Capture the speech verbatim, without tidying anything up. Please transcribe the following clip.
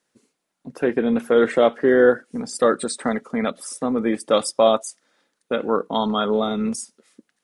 I'll take it into Photoshop here. I'm going to start just trying to clean up some of these dust spots that were on my lens